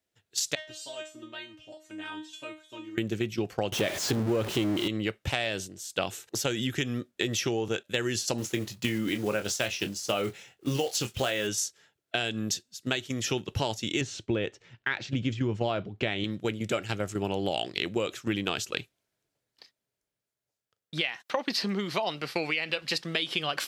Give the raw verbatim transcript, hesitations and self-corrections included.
step aside from the main plot for now and just focus on your individual projects and working in your pairs and stuff, so that you can ensure that there is something to do in whatever session. So lots of players and making sure that the party is split actually gives you a viable game when you don't have everyone along. It works really nicely. Yeah, probably to move on before we end up just making like